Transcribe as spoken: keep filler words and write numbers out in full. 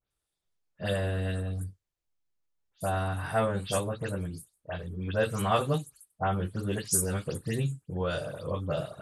آه فهحاول ان شاء الله كده من يعني من بدايه النهارده اعمل تو دو ليست زي ما انت قلت لي و- وابدا